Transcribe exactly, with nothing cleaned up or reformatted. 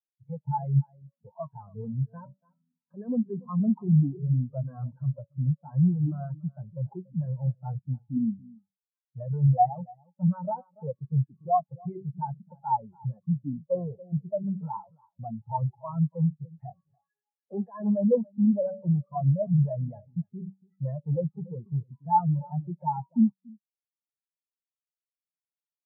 ประเทศไทยตัวอากาศวันนี้ครับคณะมนตรีความมั่นคง ยู เอ็น ประนามคำตัดสินศาลเมียนมาที่สั่งจำคุกนางองซานซูจีและรวมแล้วสหรัฐเปิดประชุมสุดยอดประเทศประชาธิปไตยขณะที่จีนโต้กิจกรรมดังกล่าวบั่นทอนความเป็นสุดแผ่นองค์การอนามัยโลกชี้ไวรัสโอมิครอนไม่รุนแรงอย่างที่คิดแม้ตัวเลขผู้ป่วยโควิด สิบเก้า ในแอฟริกาพุ่ง